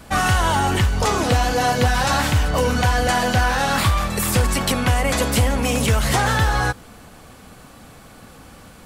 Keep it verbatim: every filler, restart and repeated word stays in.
솔직히 말해줘, tell me your heart.